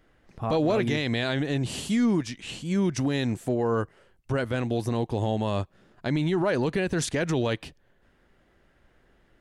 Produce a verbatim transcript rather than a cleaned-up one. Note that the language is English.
Pop, but what a game, man. I mean, and huge, huge win for Brent Venables in Oklahoma. I mean, you're right. Looking at their schedule, like,